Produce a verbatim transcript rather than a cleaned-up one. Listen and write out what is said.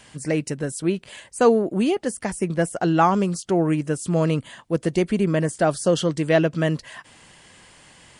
later this week. So we are discussing this alarming story this morning with the Deputy Minister of Social Development.